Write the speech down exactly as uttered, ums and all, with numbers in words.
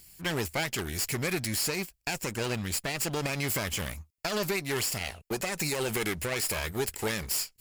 Partner with factories committed to safe, ethical, and responsible manufacturing. Elevate your style without the elevated price tag with Quince.